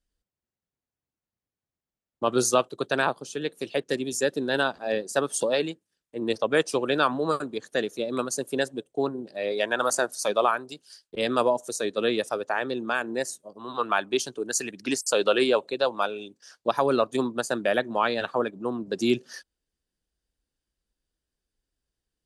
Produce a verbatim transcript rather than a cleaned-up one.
ما بالظبط كنت انا هخش لك في الحته دي بالذات، ان انا آه، سبب سؤالي ان طبيعه شغلنا عموما بيختلف. يا اما مثلا في ناس بتكون آه، يعني انا مثلا في صيدله عندي، يا اما بقف في صيدليه فبتعامل مع الناس عموما، مع البيشنت والناس اللي بتجيلي الصيدليه وكده، ومع ال... واحاول ارضيهم مثلا بعلاج معين، احاول اجيب لهم بديل.